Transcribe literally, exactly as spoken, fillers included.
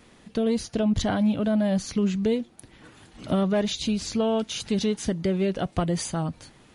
To strom přání o dané služby, verš číslo čtyřicet devět a padesát.